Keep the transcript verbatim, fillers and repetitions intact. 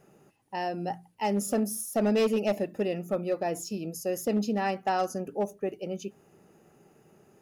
Um, and some some amazing effort put in from your guys' team. So seventy-nine thousand off-grid energy